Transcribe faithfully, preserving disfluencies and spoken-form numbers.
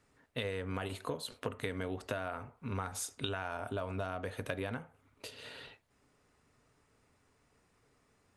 eh, mariscos, porque me gusta más la, la onda vegetariana.